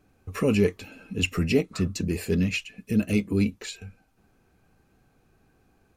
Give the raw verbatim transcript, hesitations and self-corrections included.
The project is projected to be finished in eight weeks.